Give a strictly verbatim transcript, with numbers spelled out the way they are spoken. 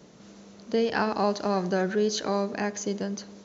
They are out of the reach of accident.